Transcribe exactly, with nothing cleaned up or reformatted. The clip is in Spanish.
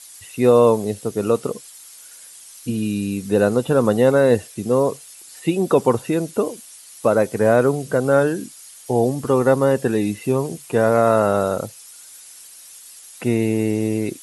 y esto que el otro, y de la noche a la mañana destinó cinco por ciento para crear un canal o un programa de televisión que haga que,